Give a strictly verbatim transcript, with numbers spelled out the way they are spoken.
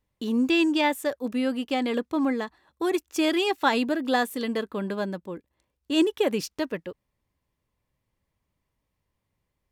ഇന്റെയ്ൻ gas ഉപയോഗിക്കാൻ എളുപ്പമുള്ള ഒരു ചെറിയ ഫൈബർ ഗ്ലാസ് സിലിണ്ടർ കൊണ്ടുവന്നപ്പോൾ എനിക്ക് അത് ഇഷ്ടപ്പെട്ടു.